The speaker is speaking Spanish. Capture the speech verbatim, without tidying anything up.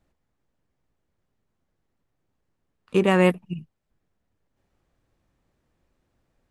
Ir a ver.